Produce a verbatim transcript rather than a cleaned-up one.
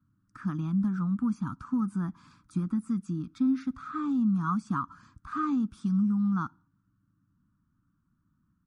可怜的绒布小兔子觉得自己真是太渺小、太平庸了。